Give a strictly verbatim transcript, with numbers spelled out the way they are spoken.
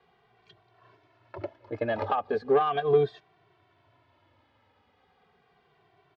We can then pop this grommet loose.